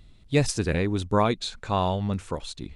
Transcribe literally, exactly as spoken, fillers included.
Yesterday was bright, calm and frosty.